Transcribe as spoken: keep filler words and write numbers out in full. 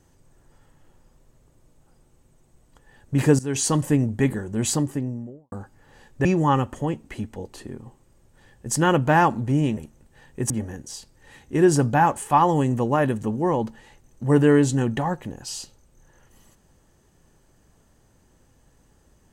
Because there's something bigger, there's something more that we want to point people to. It's not about being, it's arguments. It is about following the light of the world where there is no darkness.